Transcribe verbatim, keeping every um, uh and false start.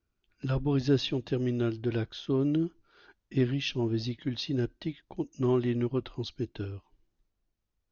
L'arborisation terminale de l'axone est riche en vésicules synaptiques contenant les neurotransmetteurs.